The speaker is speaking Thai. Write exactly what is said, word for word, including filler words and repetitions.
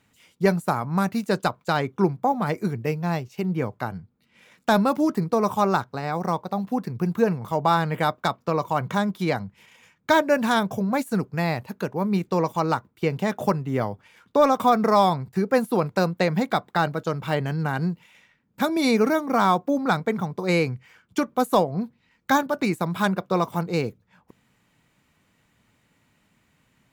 ยังสามารถที่จะจับใจกลุ่มเป้าหมายอื่นได้ง่ายเช่นเดียวกันแต่เมื่อพูดถึงตัวละครหลักแล้วเราก็ต้องพูดถึงเพื่อนๆของเขาบ้างนะครับกับตัวละครข้างเคียงการเดินทางคงไม่สนุกแน่ถ้าเกิดว่ามีตัวละครหลักเพียงแค่คนเดียวตัวละครรองถือเป็นส่วนเติมเต็มให้กับการผจญภัยนั้นๆทั้งมีเรื่องราวปูมหลังเป็นของตัวเองจุดประสงค์การปฏิสัมพันธ์กับตัวละครเอก